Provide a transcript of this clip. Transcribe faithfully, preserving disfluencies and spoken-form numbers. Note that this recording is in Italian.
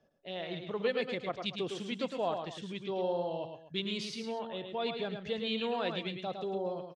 Eh, il problema è che è partito subito forte, subito benissimo, e poi pian pianino è diventato